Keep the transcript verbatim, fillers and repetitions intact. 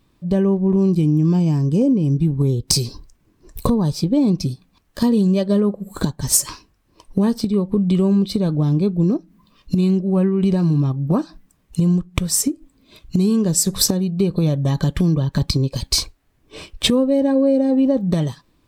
ddala obulungi ennyuma yange nembi bweti. Ko wakibe nti kale njagala okukukakasa waakiri okuddira omukira gwange guno nenguwalulira mu maggwa ne mu ttosi naye nga sikusaliddeeko yadde akatundu akatini kati. Ky'obeera weerabira ddala